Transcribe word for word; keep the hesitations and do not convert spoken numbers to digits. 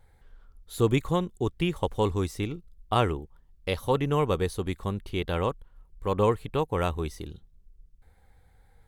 ছবিখন অতি সফল হৈছিল আৰু এশ দিনৰ বাবে ছবিখন থিয়েটাৰত প্ৰদৰ্শিত কৰা হৈছিল।